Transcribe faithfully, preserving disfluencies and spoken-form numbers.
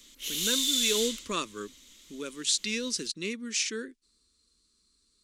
Remember the old proverb, whoever steals his neighbor's shirt